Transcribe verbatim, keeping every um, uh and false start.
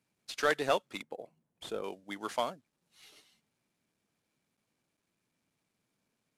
He tried to help people, so we were fine.